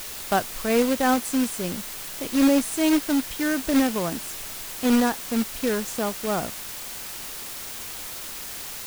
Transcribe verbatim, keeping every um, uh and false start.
but pray without ceasing, that you may sing from pure benevolence, and not from pure self-love.